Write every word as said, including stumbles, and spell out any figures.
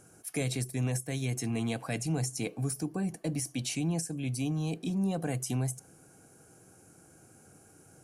В качестве настоятельной необходимости выступает обеспечение соблюдения и необратимость